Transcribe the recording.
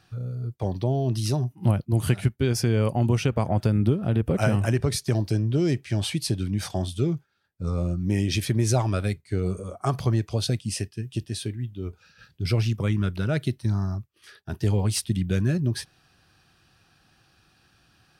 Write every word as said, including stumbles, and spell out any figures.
euh, pendant dix ans. Ouais, donc récupéré, c'est embauché par Antenne deux à l'époque. À, à l'époque, c'était Antenne deux, et puis ensuite, c'est devenu France deux. Euh, mais j'ai fait mes armes avec euh, un premier procès qui, s'était, qui était celui de, de Georges Ibrahim Abdallah, qui était un, un terroriste libanais. Donc, c'est